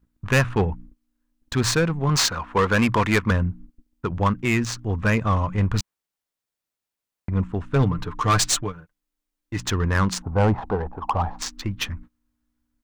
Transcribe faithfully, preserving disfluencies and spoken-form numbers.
Therefore, to assert of oneself or of any body of men that one is or they are in possession and fulfillment of Christ's word is to renounce the very spirit of Christ's teaching.